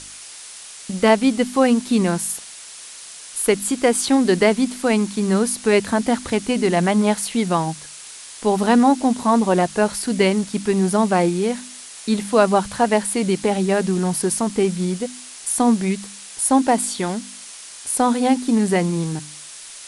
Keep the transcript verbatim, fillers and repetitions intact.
David Fuenquinos. Cette citation de David Fuenquinos peut être interprétée de la manière suivante. Pour vraiment comprendre la peur soudaine qui peut nous envahir, il faut avoir traversé des périodes où l'on se sentait vide, sans but, sans passion, sans rien qui nous anime.